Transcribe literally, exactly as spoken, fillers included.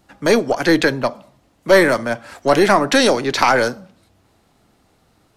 没我这真整。为什么呀？我这上面真有一茶人。